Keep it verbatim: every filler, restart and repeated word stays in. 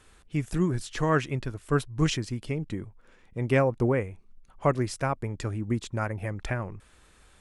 He threw his charge into the first bushes he came to, and galloped away, hardly stopping till he reached Nottingham town.